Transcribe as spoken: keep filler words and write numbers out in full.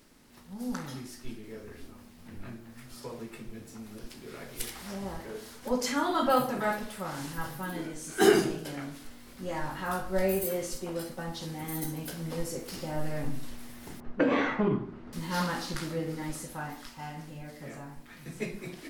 Oh. We ski together, so I'm slowly convincing them it's a good idea. Yeah. Good. Well, tell them about the repertoire and how fun it is to sing, and yeah, how great it is to be with a bunch of men and making music together, and, and how much it'd be really nice if I had him here, because yeah. I